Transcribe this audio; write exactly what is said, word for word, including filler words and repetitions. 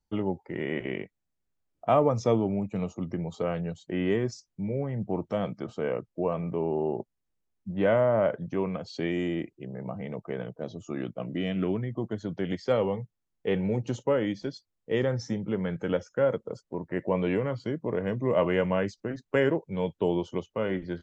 algo que ha avanzado mucho en los últimos años y es muy importante. O sea, cuando ya yo nací, y me imagino que en el caso suyo también, lo único que se utilizaban en muchos países eran simplemente las cartas, porque cuando yo nací, por ejemplo, había MySpace, pero no todos los países